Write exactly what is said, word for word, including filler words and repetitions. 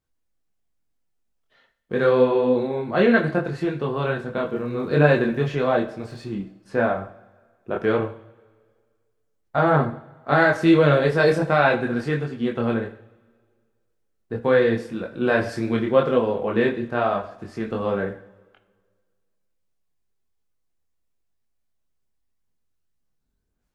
Pero um, hay una que está a trescientos dólares acá, pero no, es la de treinta y dos gigabytes. No sé si sea la peor. Ah, ah, sí, bueno, esa, esa está entre trescientos y quinientos dólares. Después la, la de cincuenta y cuatro O L E D está a setecientos dólares.